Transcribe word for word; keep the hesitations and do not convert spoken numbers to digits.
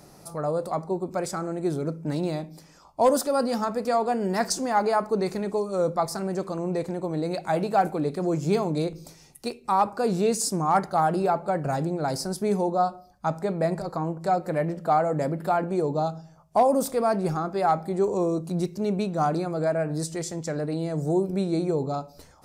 पड़ा हुआ है, तो आपको कोई परेशान होने की ज़रूरत नहीं है। और उसके बाद यहाँ पे क्या होगा, नेक्स्ट में आगे आपको देखने को पाकिस्तान में जो कानून देखने को मिलेंगे आईडी कार्ड को लेकर, वो ये होंगे कि आपका ये स्मार्ट कार्ड ही आपका ड्राइविंग लाइसेंस भी होगा, आपके बैंक अकाउंट का क्रेडिट कार्ड और डेबिट कार्ड भी होगा, और उसके बाद यहाँ पे आपकी जो कि जितनी भी गाड़ियाँ वगैरह रजिस्ट्रेशन चल रही हैं वो भी यही होगा।